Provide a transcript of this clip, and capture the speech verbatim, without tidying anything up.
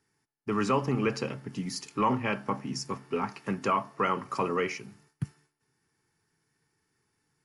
The resulting litter produced long-haired puppies of black and dark brown coloration.